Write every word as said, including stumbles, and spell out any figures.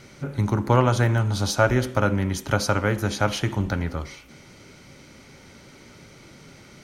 Incorpora les eines necessàries per administrar serveis de xarxa i contenidors.